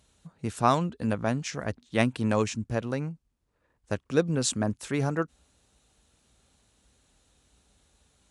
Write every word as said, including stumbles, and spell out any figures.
he found in a venture at Yankee notion peddling that glibness meant three hundred